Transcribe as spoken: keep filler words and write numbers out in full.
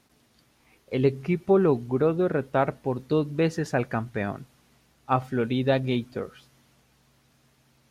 El equipo logró derrotar por dos veces al campeón, a Florida Gators.